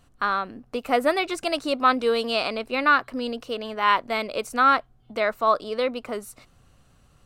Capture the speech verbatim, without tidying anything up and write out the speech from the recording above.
Um, because then they're just going to keep on doing it. And if you're not communicating that, then it's not their fault either, because